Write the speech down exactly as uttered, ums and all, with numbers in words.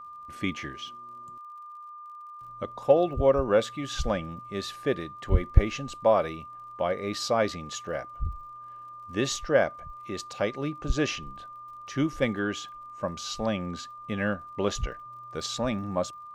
Features. A cold water rescue sling is fitted to a patient's body by a sizing strap. This strap is tightly positioned two fingers from sling's inner blister. The sling must